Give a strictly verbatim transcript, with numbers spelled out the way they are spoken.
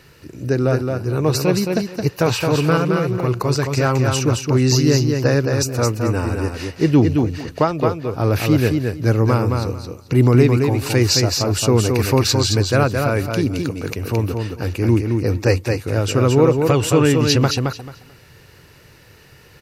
della, della, della nostra vita e trasformarla in qualcosa che ha una sua poesia interna straordinaria. E dunque, quando alla fine del romanzo Primo Levi confessa a Fausone che forse smetterà di fare il chimico, perché in fondo anche lui è un tecnico e ha il suo lavoro, Fausone gli dice: ma